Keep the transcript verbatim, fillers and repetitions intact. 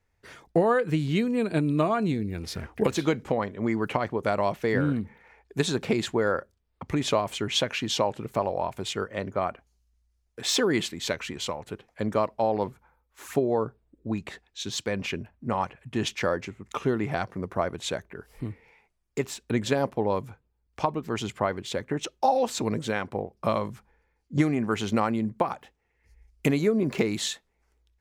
or the union and non-union sectors? Well, it's a good point, and we were talking about that off air. Mm. This is a case where a police officer sexually assaulted a fellow officer and got seriously sexually assaulted and got all of four week suspension, not discharge. It would clearly happen in the private sector. Hmm. It's an example of public versus private sector. It's also an example of union versus non-union. But in a union case,